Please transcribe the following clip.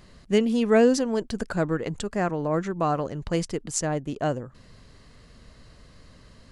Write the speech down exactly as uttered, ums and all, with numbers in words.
Then he rose and went to the cupboard and took out a larger bottle and placed it beside the other.